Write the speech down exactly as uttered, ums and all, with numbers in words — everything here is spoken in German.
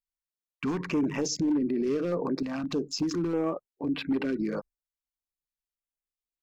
Dort ging Hess nun in die Lehre und lernte Ziseleur und Medailleur.